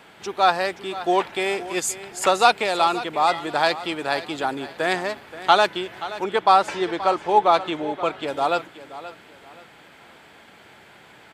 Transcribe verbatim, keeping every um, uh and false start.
चुका है कि कोर्ट के इस सज़ा के ऐलान के बाद विधायक की विधायकी जानी तय है। हालांकि उनके पास ये विकल्प होगा कि वो ऊपर की अदालत